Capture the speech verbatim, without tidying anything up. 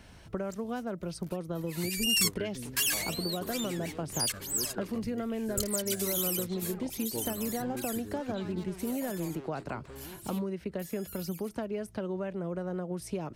Pròrroga del pressupost del dos mil vint-i-tres, aprovat el mandat passat. El funcionament de l'E M D durant el dos mil vint-i-sis seguirà la tònica del vint-i-cinc i del vint-i-quatre, amb modificacions pressupostàries que el govern haurà de negociar